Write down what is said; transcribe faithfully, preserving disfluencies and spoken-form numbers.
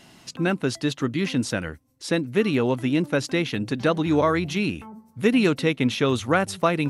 Memphis distribution center, sent video of the infestation to W R E G. Video taken shows rats fighting